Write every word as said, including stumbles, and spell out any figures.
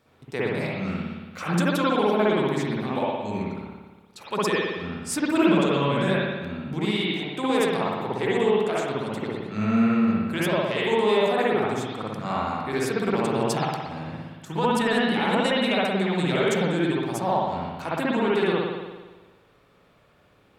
때문에 음. 간접적으로 화력을 높일 수 있는 방법 뭡니까? 첫 번째, 음. 스프를 먼저 넣으면 음. 물이 백 도에서 나왔고 백 도까지도 버티거든요. 음. 그래서 백 도의 화력을 만들 수 있거든요. 아. 그래서 스프를 먼저 넣자. 두 번째는 양은 냄비 같은 경우는 열 전도율이 높아서 같은 불을 때도